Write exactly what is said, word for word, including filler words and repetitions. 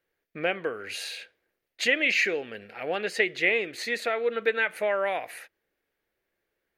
members. Jimmy Schulman. I want to say James. See, so I wouldn't have been that far off.